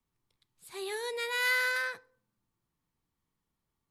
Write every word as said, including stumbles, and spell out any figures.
さようなら。